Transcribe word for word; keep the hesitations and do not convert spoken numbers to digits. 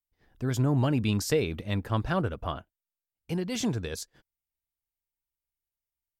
There is no money being saved and compounded upon. In addition to this,